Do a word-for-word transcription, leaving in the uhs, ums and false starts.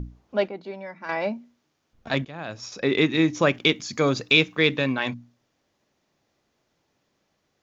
Like a junior high? I guess. It, it's like it goes eighth grade, then ninth.